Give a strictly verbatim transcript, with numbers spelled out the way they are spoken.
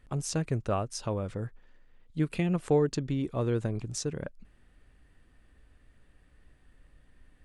On second thoughts, however, you can't afford to be other than considerate.